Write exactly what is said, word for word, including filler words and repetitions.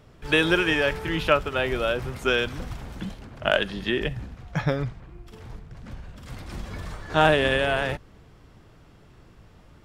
They literally like three shot the Megalith. It's insane. Alright, G G. Aye, aye, aye.